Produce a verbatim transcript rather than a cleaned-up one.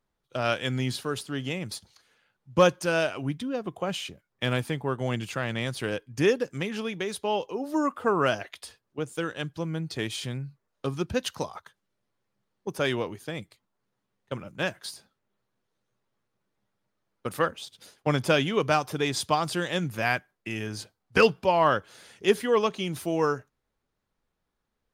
uh, in these first three games. But uh, we do have a question, and I think we're going to try and answer it. Did Major League Baseball overcorrect with their implementation of the pitch clock? We'll tell you what we think coming up next. But first, I want to tell you about today's sponsor, and that is Built Bar. If you're looking for